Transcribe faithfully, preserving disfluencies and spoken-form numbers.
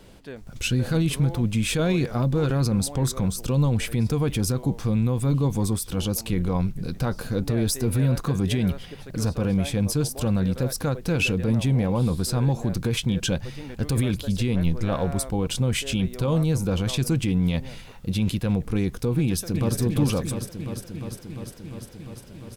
Przyjechaliśmy tu dzisiaj, aby razem z polską stroną świętować zakup nowego wozu strażackiego. Tak, to jest wyjątkowy dzień. Za parę miesięcy strona litewska też będzie miała nowy samochód gaśniczy. To wielki dzień dla obu społeczności. To nie zdarza się codziennie. Dzięki temu projektowi jest bardzo duża